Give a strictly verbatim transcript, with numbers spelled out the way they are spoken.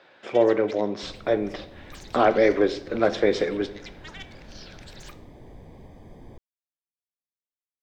Florida once, and uh, it was, let's face it, it was